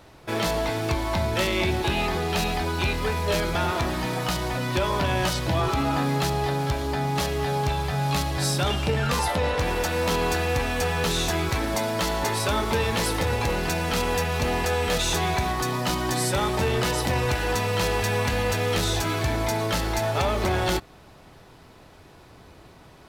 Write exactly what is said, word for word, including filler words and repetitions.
They eat, eat, eat with their mouth, don't ask why. Something is fishy, something is fishy, something is fishy around.